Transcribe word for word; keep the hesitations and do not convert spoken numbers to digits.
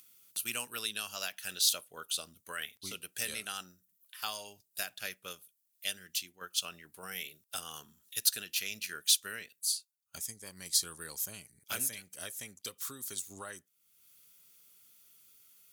We don't really know how that kind of stuff works on the brain. We, so depending yeah. on how that type of energy works on your brain, um, it's going to change your experience. I think that makes it a real thing. I I'm, think I think the proof is right